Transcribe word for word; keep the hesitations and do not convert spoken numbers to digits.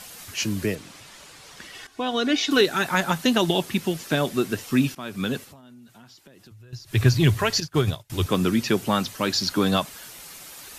bin? Well, initially, I, I think a lot of people felt that the free five-minute plan aspect of this, because, you know, prices going up. Look, on the retail plans, prices going up.